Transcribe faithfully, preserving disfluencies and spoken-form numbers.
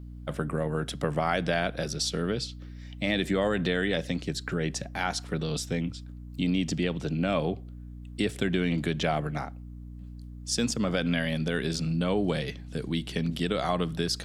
for grower to provide that as a service. And if you are a dairy, I think it's great to ask for those things. You need to be able to know if they're doing a good job or not. Since I'm a veterinarian, there is no way that we can get out of this